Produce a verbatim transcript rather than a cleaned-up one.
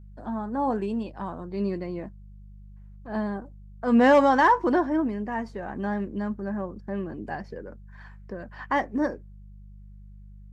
哦，那我离你哦，我离你有点远。嗯呃，没有没有，南安普顿很有名的大学啊，南南安普顿很有很有名的大学的。对，哎，那